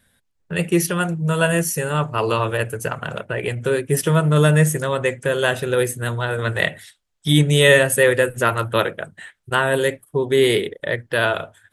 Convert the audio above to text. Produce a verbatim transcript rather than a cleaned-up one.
মানে Christopher নোলানের cinema ভালো হবে এত জানা কথা, কিন্তু ক্রিস্টোফার নোলানের সিনেমা দেখতে হলে আসলে ওই সিনেমার মানে কি নিয়ে আছে ওইটা জানার দরকার, না হলে খুবই একটা